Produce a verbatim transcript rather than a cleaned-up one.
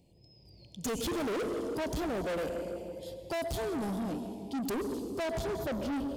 দেখিবলৈ কথা নগৰে, কথাই নহয় কিন্তু কথা সদৃশ